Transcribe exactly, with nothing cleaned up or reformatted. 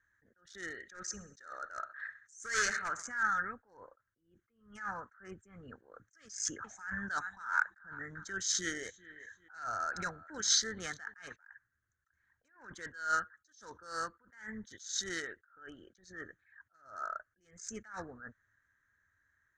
都是周信哲的，所以好像如果一定要推荐你，我最喜欢的话，可能就是呃永不失联的爱吧，因为我觉得这首歌不单只是可以就是呃联系到我们